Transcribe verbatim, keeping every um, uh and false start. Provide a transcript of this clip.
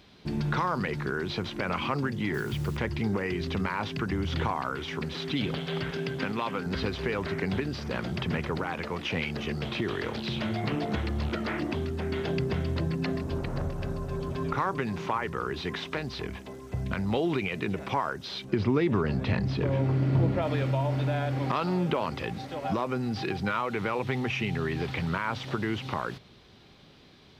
Car makers have spent a hundred years perfecting ways to mass-produce cars from steel, and Lovins has failed to convince them to make a radical change in materials. Carbon fiber is expensive, and molding it into parts is labor-intensive. We'll, we'll probably evolve to that. Undaunted, Lovins is now developing machinery that can mass-produce parts